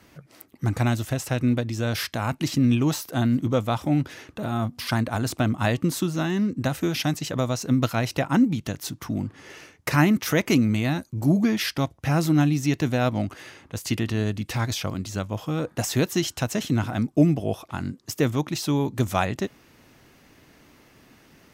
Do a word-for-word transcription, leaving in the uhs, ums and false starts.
Man kann also festhalten, bei dieser staatlichen Lust an Überwachung, da scheint alles beim Alten zu sein. Dafür scheint sich aber was im Bereich der Anbieter zu tun. Kein Tracking mehr, Google stoppt personalisierte Werbung. Das titelte die Tagesschau in dieser Woche. Das hört sich tatsächlich nach einem Umbruch an. Ist der wirklich so gewaltig?